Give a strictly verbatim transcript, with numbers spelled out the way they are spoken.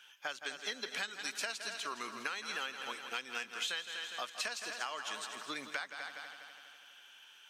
has been independently tested to remove ninety-nine point nine nine percent of tested allergens, including back